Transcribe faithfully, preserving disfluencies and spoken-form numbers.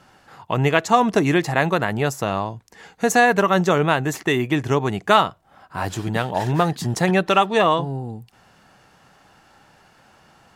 언니가 처음부터 일을 잘한 건 아니었어요. 회사에 들어간 지 얼마 안 됐을 때 얘기를 들어보니까 아주 그냥 엉망진창이었더라고요. 오.